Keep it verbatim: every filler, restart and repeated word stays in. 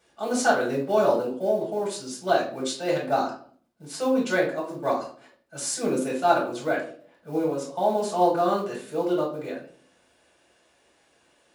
On the Saturday they boiled an old horse's leg which they had got, and so we drank of the broth as soon as they thought it was ready, and when it was almost all gone they filled it up again.